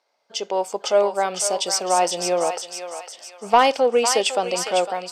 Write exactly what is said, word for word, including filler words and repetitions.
eligible for programs such as Horizon Europe. Vital research funding programs